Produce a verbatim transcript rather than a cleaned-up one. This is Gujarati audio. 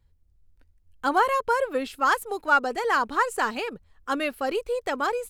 અમારા પર વિશ્વાસ મૂકવા બદલ આભાર, સાહેબ. અમે ફરીથી તમારી